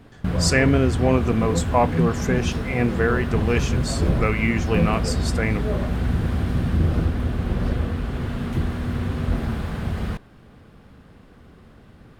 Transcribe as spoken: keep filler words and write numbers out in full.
Salmon is one of the most popular fish and very delicious, though usually not sustainable.